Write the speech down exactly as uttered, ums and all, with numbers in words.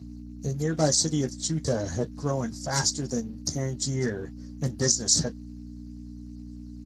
The nearby city of Ceuta had grown faster than Tangier, and business had